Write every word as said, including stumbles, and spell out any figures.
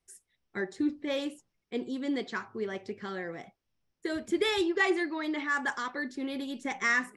our toothpaste, and even the chalk we like to color with. So today you guys are going to have the opportunity to ask